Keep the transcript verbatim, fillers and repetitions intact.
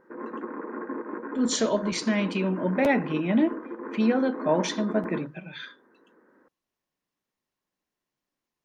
Doe't se op dy snijntejûn op bêd giene, fielde Koos him wat griperich.